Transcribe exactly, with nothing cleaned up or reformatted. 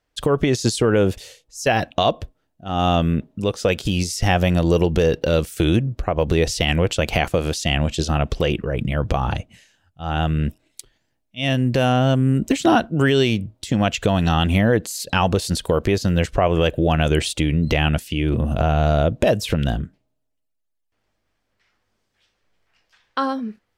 Scorpius is sort of sat up. Um, looks like he's having a little bit of food, probably a sandwich, like half of a sandwich is on a plate right nearby. Um, and um, there's not really too much going on here. It's Albus and Scorpius, and there's probably like one other student down a few uh, beds from them. Um,